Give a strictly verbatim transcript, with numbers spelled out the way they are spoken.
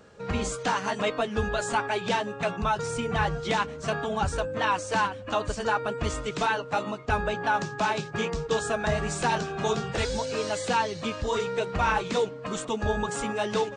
Pistahan may palumba sa kayan kag magsinadya sa tunga sa plaza kauta sa Lapan Festival kag magtambay-tambay dikto sa may Rizal kontrek mo inasal gipoy kag payong gusto mo magsingalong